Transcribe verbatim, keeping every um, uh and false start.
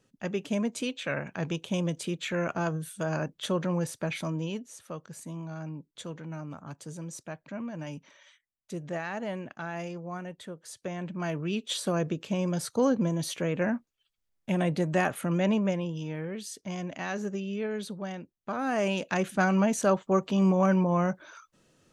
I became a teacher. I became a teacher of uh, children with special needs, focusing on children on the autism spectrum. And I did that, and I wanted to expand my reach. So I became a school administrator, and I did that for many, many years. And as the years went by, I found myself working more and more